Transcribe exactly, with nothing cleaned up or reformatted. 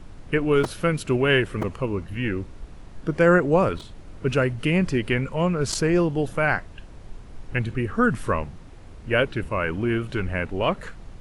It was fenced away from the public view, but there it was, a gigantic and unassailable fact, and to be heard from. Yet if I lived and had luck,